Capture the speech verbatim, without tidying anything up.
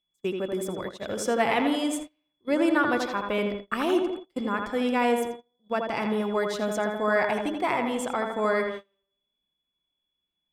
speak with these award shows. So the Emmys, really not much happened. I could not tell you guys what the Emmy award shows are for. I think the Emmys are for